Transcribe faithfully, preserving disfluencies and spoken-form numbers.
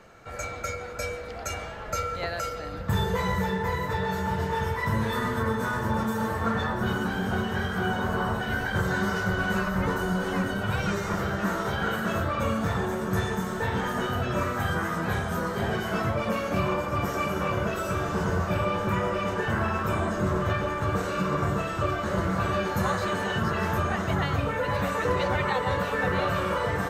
Yeah, that's thin.